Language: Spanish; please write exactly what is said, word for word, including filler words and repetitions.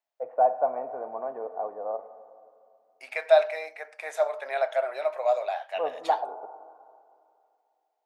Exactamente, de mono aullador. ¿Y qué tal? ¿Qué, qué, qué sabor tenía la carne? Yo no he probado la carne pues de chango. La,